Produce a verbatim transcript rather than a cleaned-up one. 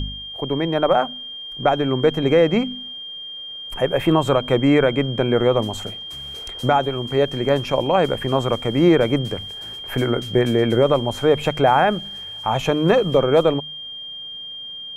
خدوا مني انا بقى، بعد الاولمبياد اللي جايه دي هيبقى في نظره كبيره جدا للرياضه المصريه. بعد الاولمبياد اللي جايه ان شاء الله هيبقى في نظره كبيره جدا في الرياضه المصريه بشكل عام، عشان نقدر الرياضه الم...